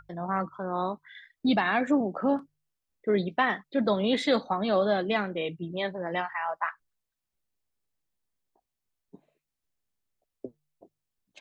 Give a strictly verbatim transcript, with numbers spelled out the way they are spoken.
的话，可能一百二十五克，就是一半，就等于是黄油的量得比面粉的量还要大。